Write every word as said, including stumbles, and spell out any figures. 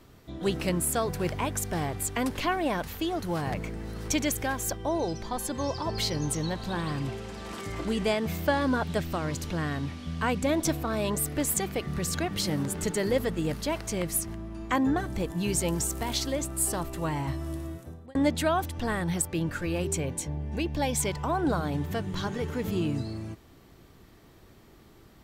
We consult with experts and carry out field work to discuss all possible options in the plan. We then firm up the forest plan, identifying specific prescriptions to deliver the objectives and map it using specialist software. When the draft plan has been created, we place it online for public review.